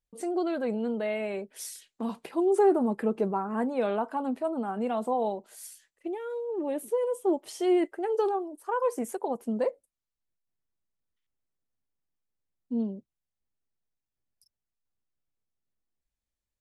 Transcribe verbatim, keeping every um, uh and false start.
친구들도 있는데, 아, 평소에도 막 그렇게 많이 연락하는 편은 아니라서, 그냥 뭐 에스엔에스 없이 그냥 저냥 살아갈 수 있을 것 같은데? 음,